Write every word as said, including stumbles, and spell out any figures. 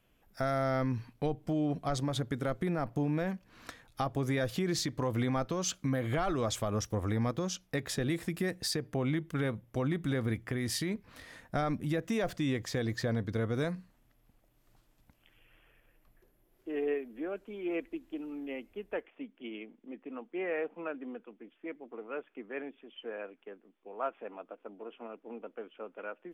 όπου ας μας επιτραπεί να πούμε από διαχείριση προβλήματος, μεγάλου ασφαλώς προβλήματος, εξελίχθηκε σε πολύπλε, πολύπλευρη κρίση. Γιατί αυτή η εξέλιξη, αν επιτρέπετε? Ε, διότι η επικοινωνιακή τακτική με την οποία έχουν αντιμετωπιστεί από πλευράς κυβέρνησης αρκετά πολλά θέματα, θα μπορούσαμε να πούμε τα περισσότερα, αυτή